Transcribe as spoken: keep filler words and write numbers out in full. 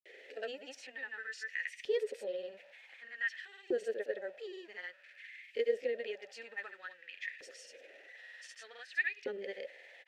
But these two numbers are canceling, and then that tells us that our B then is going to be the two by one matrix. So let's write down the